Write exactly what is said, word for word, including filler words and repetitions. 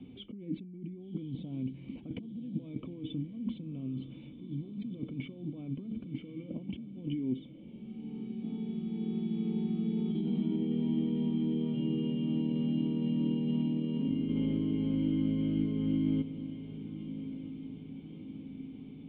This creates a moody organ sound, accompanied by a chorus of monks and nuns, whose voices are controlled by a breath controller on two modules.